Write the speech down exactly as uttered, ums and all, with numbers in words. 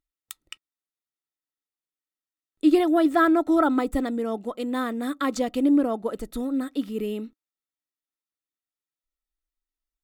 igire gwa ithano kuhura maita na mirongo inana, anja yake ni mirongo itatu na igiri.